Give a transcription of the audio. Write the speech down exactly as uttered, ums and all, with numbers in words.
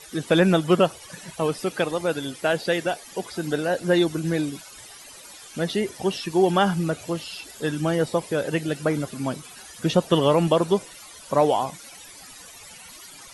الفانلة البيضة او السكر الابيض اللي بتاع الشاي ده اقسم بالله زيه بالملي. ماشي خش جوه مهما تخش الميه صافيه، رجلك باينه في الميه. في شط الغرام برضه روعه.